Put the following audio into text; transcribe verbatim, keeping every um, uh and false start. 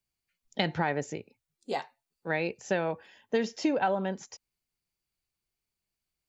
and privacy. Yeah. Right. So there's two elements to